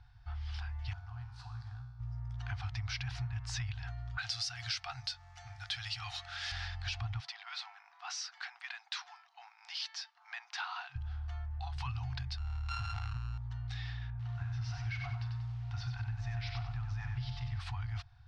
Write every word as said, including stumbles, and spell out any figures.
jeder neuen Folge einfach dem Steffen erzähle. Also sei gespannt. Und natürlich auch gespannt auf die Lösungen. Was können wir denn tun, um nicht mental overloaded? Also sei gespannt. Das wird eine sehr spannende und sehr wichtige Folge.